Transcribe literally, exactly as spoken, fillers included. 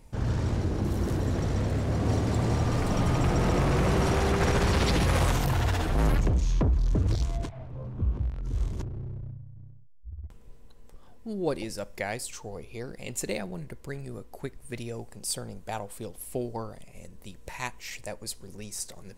What is up, guys? Troy here, and today I wanted to bring you a quick video concerning Battlefield four and the patch that was released on the